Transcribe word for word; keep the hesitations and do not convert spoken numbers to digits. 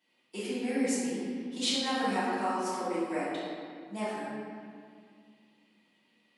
If he marries me, he shall never have cause for regret. Never.